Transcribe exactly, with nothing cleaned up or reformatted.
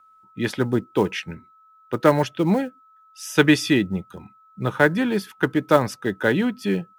если быть точным, потому что мы с собеседником находились в капитанской каюте